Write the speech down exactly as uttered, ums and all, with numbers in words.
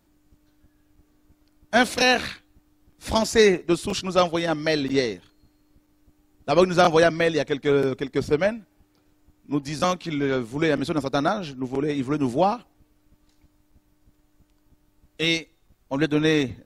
Un frère français de souche nous a envoyé un mail hier. D'abord, il nous a envoyé un mail il y a quelques, quelques semaines, nous disant qu'il voulait, un monsieur d'un certain âge, nous voulait, il voulait nous voir. Et on lui a donné